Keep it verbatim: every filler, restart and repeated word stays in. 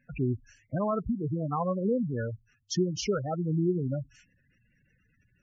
and a lot of people here, and out on the limb here, to ensure having a new arena.